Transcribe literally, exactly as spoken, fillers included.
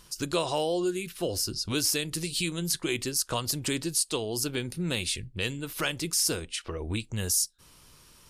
The Gahal elite forces were sent to the humans' greatest concentrated stores of information in the frantic search for a weakness.